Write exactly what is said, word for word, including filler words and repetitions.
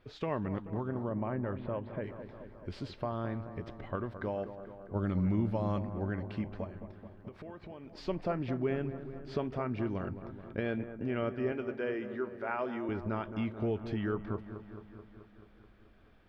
the storm, and we're going to remind ourselves, hey, this is fine, it's part of golf, we're going to move on, we're going to keep playing. The fourth one, sometimes you win, sometimes you learn. And, you know, at the end of the day, your value is not equal to your performance.